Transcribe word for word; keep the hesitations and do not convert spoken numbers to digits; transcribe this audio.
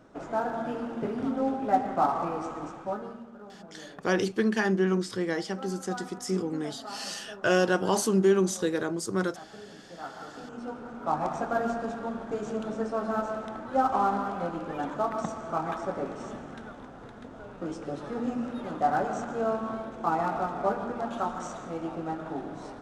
Weil ich bin kein Bildungsträger, ich habe diese Zertifizierung nicht. Äh, da brauchst du einen Bildungsträger, da muss immer das... kaheksa karistuspunkti esimeses osas ja aeg nelikümmend kaks kaheksateist. Võistlust juhib Linda Raiskio ajaga kolmkümmend kaks nelikümmend kuus.